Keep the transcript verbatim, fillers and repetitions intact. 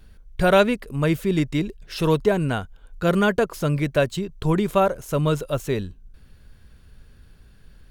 ठराविक मैफिलीतील श्रोत्यांना कर्नाटक संगीताची थोडीफार समज असेल.